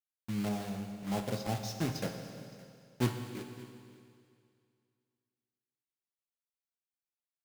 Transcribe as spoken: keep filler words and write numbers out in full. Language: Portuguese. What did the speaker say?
uma, uma operação à distância. Porque